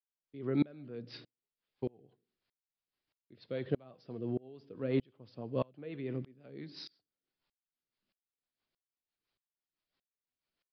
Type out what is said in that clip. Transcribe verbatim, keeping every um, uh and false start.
be remembered for. We've spoken about some of the wars that rage across our world. Maybe it'll be those.